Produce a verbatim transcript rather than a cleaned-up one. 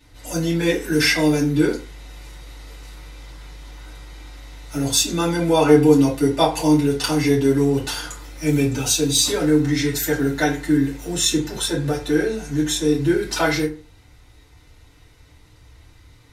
On y met le champ vingt-deux. Alors si ma mémoire est bonne, on ne peut pas prendre le trajet de l'autre et mettre dans celle-ci. On est obligé de faire le calcul aussi pour cette batteuse, vu que c'est deux trajets.